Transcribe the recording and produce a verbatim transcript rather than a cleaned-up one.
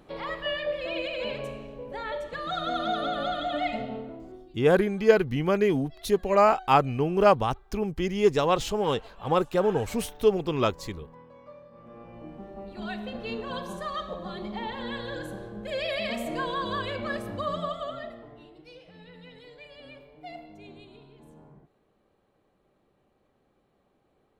Air ইন্ডিয়ার বিমানে উপচে পড়া আর নোংরা বাথরুম পেরিয়ে যাওয়ার সময় আমার কেমন অসুস্থ মতন লাগছিল।